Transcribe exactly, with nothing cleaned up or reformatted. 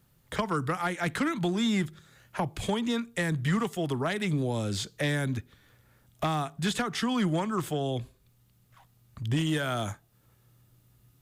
covered, but I, I couldn't believe how poignant and beautiful the writing was, and uh, just how truly wonderful the uh,